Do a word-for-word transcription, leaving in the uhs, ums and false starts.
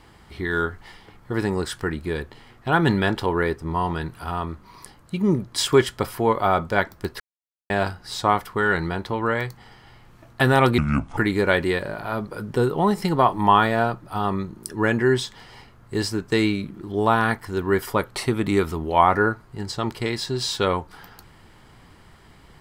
here. Everything looks pretty good. And I'm in mental ray at the moment. Um, you can switch before uh, back between uh, software and mental ray, and that'll give you a pretty good idea. Uh, the only thing about Maya um, renders is that they lack the reflectivity of the water in some cases. So